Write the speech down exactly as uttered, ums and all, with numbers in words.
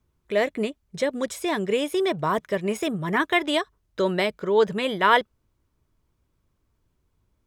clerk ने जब मुझसे अंग्रेजी में बात करने से मना कर दिया तो मैं क्रोध में लाल